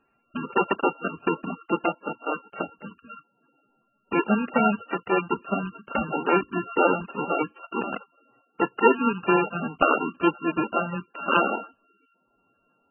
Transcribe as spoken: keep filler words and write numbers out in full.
The implants again depend upon the rate you flow into light skin. The good you do in a body gives you the only power.